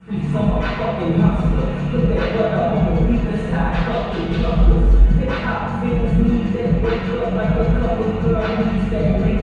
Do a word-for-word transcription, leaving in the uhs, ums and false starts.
Some fucking hustler, look at what the whole people side fucking truckers. Hip hop feels me that wake up like a couple girl needs that